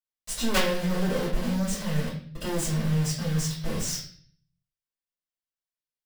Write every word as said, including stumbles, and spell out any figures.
Stirring held open in his hand, gazing on his past bliss.